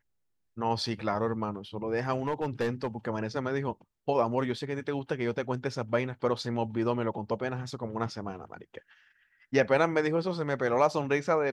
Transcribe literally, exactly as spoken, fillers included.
No, sí, claro, hermano, eso lo deja uno contento porque Vanessa me dijo, joder, amor, yo sé que a ti te gusta que yo te cuente esas vainas, pero se me olvidó, me lo contó apenas hace como una semana, marica. Y apenas me dijo eso, se me peló la sonrisa de,